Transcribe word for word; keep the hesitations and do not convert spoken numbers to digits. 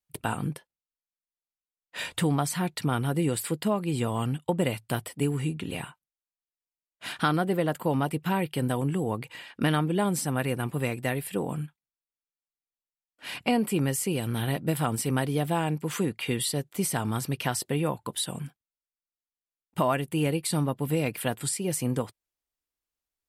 ett band. Thomas Hartman hade just fått tag i Jan och berättat det ohyggliga. Han hade velat komma till parken där hon låg, men ambulansen var redan på väg därifrån. En timme senare befann sig Maria Wern på sjukhuset tillsammans med Kasper Jakobsson. Paret Eriksson var på väg för att få se sin dotter.